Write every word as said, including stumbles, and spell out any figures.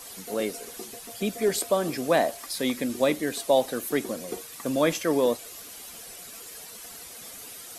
Blaze it. Keep your sponge wet so you can wipe your spalter frequently. The moisture will